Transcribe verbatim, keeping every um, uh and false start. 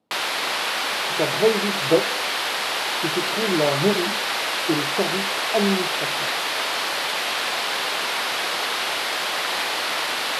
C'est à Breivik-Botn que se trouvent la mairie et le service administratif.